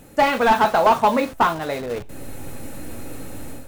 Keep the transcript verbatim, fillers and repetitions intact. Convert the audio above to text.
แจ้งไปแล้วครับแต่ว่าเขาไม่ฟังอะไรเลย